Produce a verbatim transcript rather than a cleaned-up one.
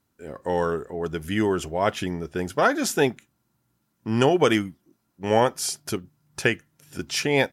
or or the viewers watching the things. But I just think nobody wants to take the chance